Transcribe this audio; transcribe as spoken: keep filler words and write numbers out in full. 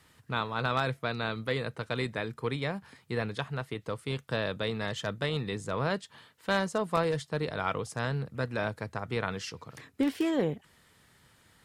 نعم، أنا أعرف أن بين التقاليد الكورية إذا نجحنا في التوفيق بين شابين للزواج فسوف يشتري العروسان بدلة كتعبير عن الشكر. بالفعل